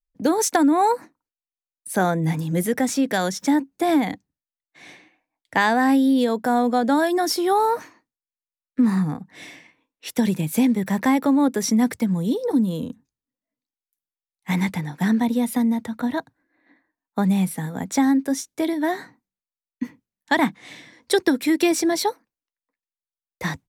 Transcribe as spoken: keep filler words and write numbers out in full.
どうしたの？そんなに難しい顔しちゃって。かわいいお顔が台無しよ。もう一人で全部抱え込もうとしなくてもいいのに。あなたの頑張り屋さんなところ、お姉さんはちゃんと知ってるわ。ほら、ちょっと休憩しましょ。とっ